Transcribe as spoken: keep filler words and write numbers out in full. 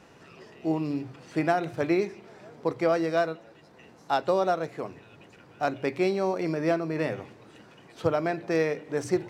un final feliz porque va a llegar a toda la región, al pequeño y mediano minero. Solamente decir que